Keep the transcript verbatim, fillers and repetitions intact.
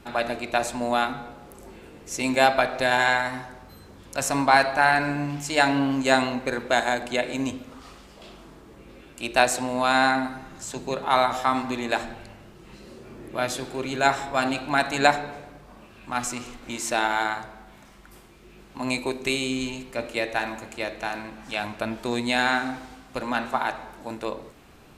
pada kita semua, sehingga pada kesempatan siang yang berbahagia ini kita semua syukur alhamdulillah wa syukurilah wa nikmatilah masih bisa mengikuti kegiatan-kegiatan yang tentunya bermanfaat untuk